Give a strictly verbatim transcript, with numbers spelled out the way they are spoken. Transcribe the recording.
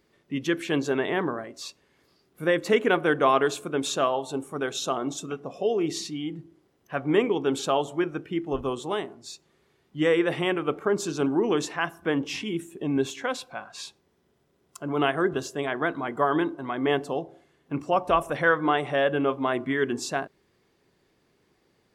the Egyptians and the Amorites. For they have taken of their daughters for themselves and for their sons, so that the holy seed have mingled themselves with the people of those lands. Yea, the hand of the princes and rulers hath been chief in this trespass. And when I heard this thing, I rent my garment and my mantle, and plucked off the hair of my head and of my beard, and sat